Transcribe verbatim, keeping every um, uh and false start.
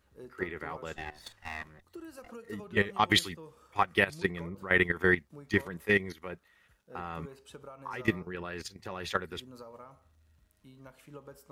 creative outlet is. Um, yeah, obviously, podcasting and writing are very different things, but um, I didn't realize until I started this